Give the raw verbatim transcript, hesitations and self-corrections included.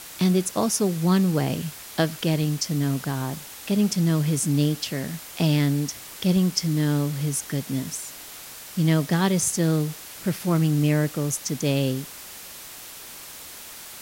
And it's also one way of getting to know God, getting to know His nature and getting to know His goodness. You know, God is still performing miracles today.